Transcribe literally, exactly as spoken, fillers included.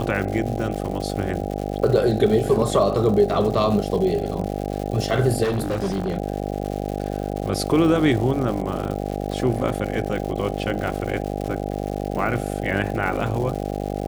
متعب جدا في مصر هنا. ده الجماهير في مصر اعتقد بيتعبوا تعب مش طبيعي، اه مش عارف ازاي مستحملين يعني. بس كله ده بيهون لما تشوف بقى فرقتك وتقعد تشجع فرقتك، وعارف يعني احنا على القهوة